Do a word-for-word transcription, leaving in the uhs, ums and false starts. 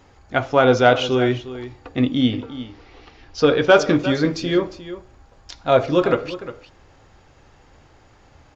F flat is actually an E. So if that's confusing to you, uh, if you look at a